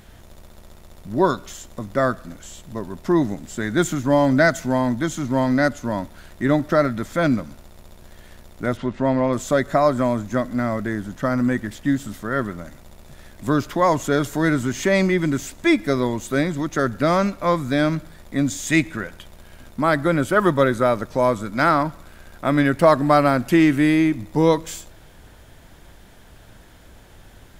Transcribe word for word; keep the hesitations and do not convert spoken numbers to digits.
works of darkness, but reprove them. Say, this is wrong, that's wrong, this is wrong, that's wrong. You don't try to defend them. That's what's wrong with all this psychology and all this junk nowadays. They're trying to make excuses for everything. Verse twelve says, for it is a shame even to speak of those things which are done of them in secret. My goodness, everybody's out of the closet now. I mean, you're talking about it on T V, books,